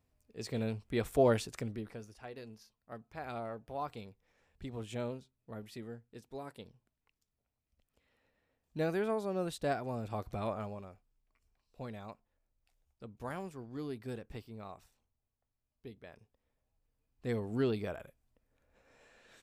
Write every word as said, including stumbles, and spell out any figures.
is going to be a force, it's going to be because the tight ends are, pa- are blocking. Peoples-Jones, wide receiver, is blocking. Now, there's also another stat I want to talk about, and I want to point out. The Browns were really good at picking off Big Ben. They were really good at it.